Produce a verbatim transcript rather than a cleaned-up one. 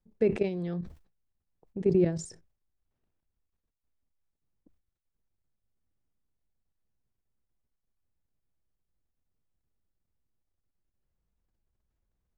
Pequeño, dirías.